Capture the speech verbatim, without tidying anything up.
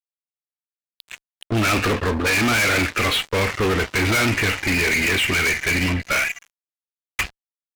Un altro problema era il trasporto delle pesanti artiglierie sulle vette di montagna.